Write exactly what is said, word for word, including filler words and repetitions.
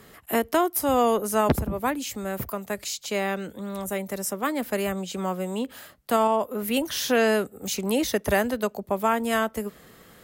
To, co zaobserwowaliśmy w kontekście zainteresowania feriami zimowymi, to większy, silniejszy trend do kupowania tych